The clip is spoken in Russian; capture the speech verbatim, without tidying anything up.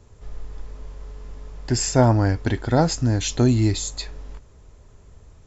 ты самое прекрасное что есть